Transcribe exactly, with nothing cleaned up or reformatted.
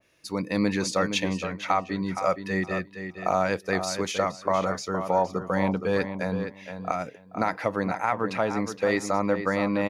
when images start changing, copy needs updated, uh, if they've switched out products or evolved the brand a bit, and uh, not covering the advertising space on their brand name.